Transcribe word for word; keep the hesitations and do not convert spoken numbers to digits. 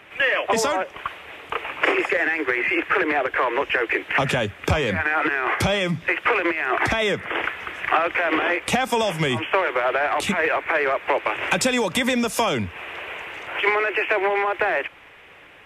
Neil. It's right. He's getting angry. He's pulling me out of the car. I'm not joking. Okay, pay him. I'm getting out now. Pay him. He's pulling me out. Pay him. Okay, mate. Careful of me. I'm sorry about that. I'll, K pay, I'll pay you up proper. I tell you what, give him the phone. Do you want to just have one with my dad?